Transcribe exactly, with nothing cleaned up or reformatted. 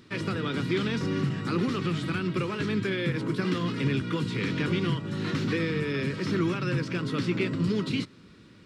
Está de vacaciones, algunos nos estarán probablemente escuchando en el coche, camino de ese lugar de descanso, así que muchísimas